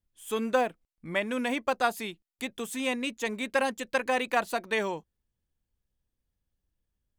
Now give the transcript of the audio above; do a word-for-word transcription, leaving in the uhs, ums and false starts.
ਸੁੰਦਰ, ਮੈਨੂੰ ਨਹੀਂ ਪਤਾ ਸੀ ਕਿ ਤੁਸੀਂ ਇੰਨੀ ਚੰਗੀ ਤਰ੍ਹਾਂ ਚਿੱਤਰਕਾਰੀ ਕਰ ਸਕਦੇ ਹੋ!